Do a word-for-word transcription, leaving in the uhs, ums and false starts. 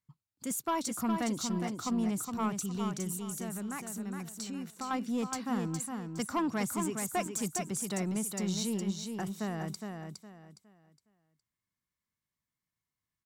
Despite a convention that Communist Party leaders serve a maximum of two five-year terms, the Congress is expected to bestow Mister Xi a third.